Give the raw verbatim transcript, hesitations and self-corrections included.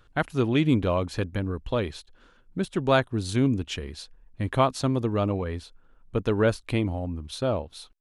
After the leading dogs had been replaced, Mister Black resumed the chase and caught some of the runaways, but the rest came home themselves.